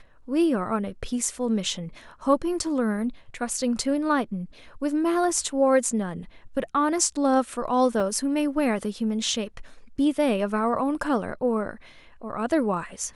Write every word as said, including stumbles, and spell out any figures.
We are on a peaceful mission, hoping to learn, trusting to enlighten, with malice towards none, but honest love for all those who may wear the human shape, be they of our own color or, or otherwise.